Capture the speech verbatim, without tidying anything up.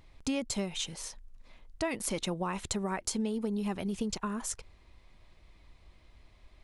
Dear Tertius, don't set your wife to write to me when you have anything to ask.